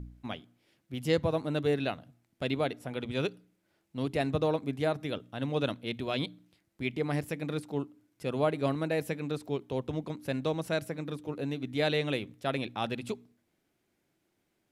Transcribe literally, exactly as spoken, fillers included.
മായി വിജയപദം എന്ന പേരിലാണ് പരിപാടി സംഘടിപ്പിച്ചത്. നൂറ്റി അൻപതോളം വിദ്യാർത്ഥികൾ അനുമോദനം ഏറ്റുവാങ്ങി. P T M higher secondary school, Cheruvadi government higher secondary school, Thottumukkam cent Thomas higher secondary school എന്നീ വിദ്യാലയങ്ങളെയും ചടങ്ങിൽ ആദരിച്ചു.